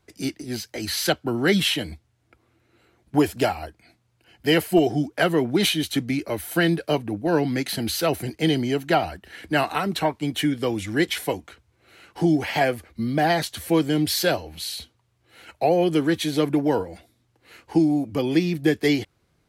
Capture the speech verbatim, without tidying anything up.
it is a separation with God. Therefore, whoever wishes to be a friend of the world makes himself an enemy of God. Now, I'm talking to those rich folk who have massed for themselves all the riches of the world, who believe that they